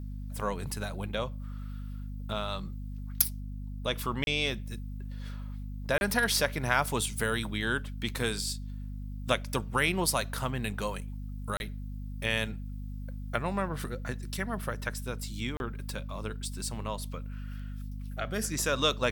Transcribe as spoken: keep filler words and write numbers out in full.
throw into that window. Um, like for me, it, it, that entire second half was very weird because like the rain was like coming and going, right? And I don't remember if, I can't remember if I texted that to you or to other to someone else, but I basically said, look, like